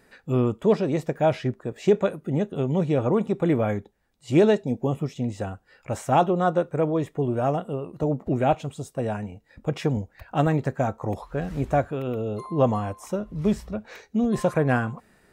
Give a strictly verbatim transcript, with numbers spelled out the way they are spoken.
Э, тоже есть такая ошибка. Все, не, многие огородники поливают. Делать ни в коем случае нельзя. Рассаду надо переводить в, полувяло, э, в таком увядшем состоянии. Почему? Она не такая крохкая, не так э, ломается быстро. Ну и сохраняем.